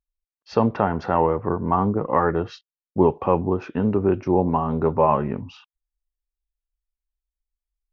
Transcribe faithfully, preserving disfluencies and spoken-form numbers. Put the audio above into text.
Sometimes, however, manga artists will publish individual manga volumes.